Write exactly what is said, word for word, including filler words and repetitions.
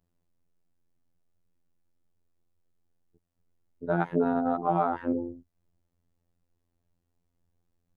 ده احنا اه احنا